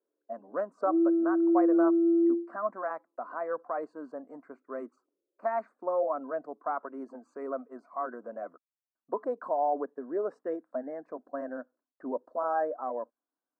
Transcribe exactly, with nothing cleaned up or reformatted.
and rents up but not quite enough to counteract the higher prices and interest rates, cash flow on rental properties in Salem is harder than ever. Book a call with the Real Estate Financial Planner to apply our